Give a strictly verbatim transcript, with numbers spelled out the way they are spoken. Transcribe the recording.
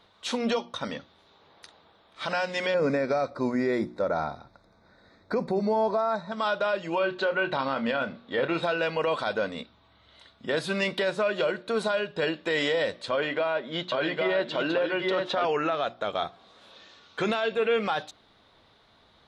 충족하며 하나님의 은혜가 그 위에 있더라. 그 부모가 해마다 유월절을 당하면 예루살렘으로 가더니 예수님께서 열두 살 될 때에 저희가 이 절기의 전례를 쫓아 올라갔다가 그날들을 마치